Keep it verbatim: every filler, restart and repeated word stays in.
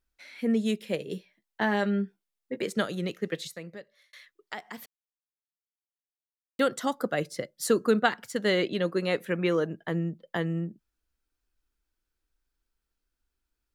in the U K, um, maybe it's not a uniquely British thing, but I, I think we don't talk about it. So going back to the, you know, going out for a meal and and and